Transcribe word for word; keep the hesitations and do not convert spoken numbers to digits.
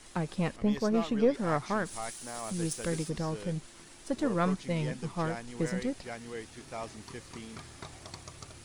I can't I think mean, why he should really give her a harp. Now, mused Brady Godolphin. Such a rum thing, a harp, isn't it? January two thousand fifteen.